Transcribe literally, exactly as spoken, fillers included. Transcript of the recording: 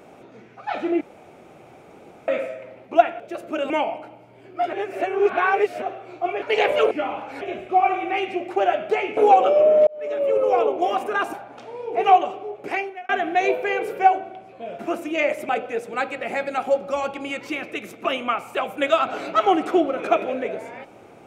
Imagine me. Black, just put a mark. Man, it's I mean, nigga, if you if Guardian Angel quit a date, you all the nigga, if you knew all the wars that I and all the pain that I done made fams felt, pussy ass like this. When I get to heaven, I hope God give me a chance to explain myself, nigga. I'm only cool with a couple niggas.